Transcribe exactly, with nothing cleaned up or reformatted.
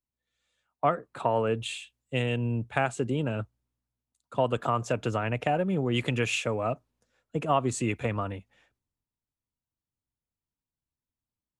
art college in Pasadena called the Concept Design Academy, where you can just show up. Like, obviously, you pay money.